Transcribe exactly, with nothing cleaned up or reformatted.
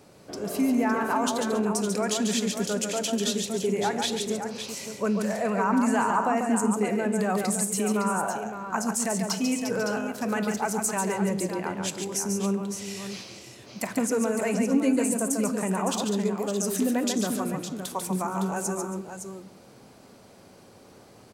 vielen Jahren Ausstellungen zur deutschen Geschichte, deutsch-deutschen Geschichte, D D R-Geschichte. Und im Rahmen dieser Arbeiten sind wir immer wieder auf dieses Thema Asozialität, äh, vermeintlich Asoziale in der D D R gestoßen. Und ich dachte so immer, das ist eigentlich ein Unding, dass es dazu noch keine Ausstellung gibt, weil so viele Menschen davon betroffen waren. Also